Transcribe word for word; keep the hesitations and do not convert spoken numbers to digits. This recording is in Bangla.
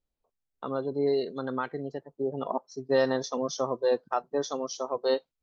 আমরা যদি মানে মাটির নিচে থাকি, এখানে অক্সিজেনের সমস্যা হবে, খাদ্যের সমস্যা হবে।